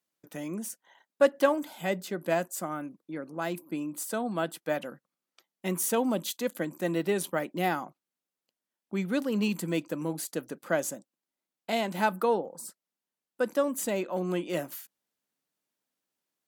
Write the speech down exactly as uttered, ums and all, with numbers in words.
things, but don't hedge your bets on your life being so much better and so much different than it is right now. We really need to make the most of the present and have goals, but don't say only if.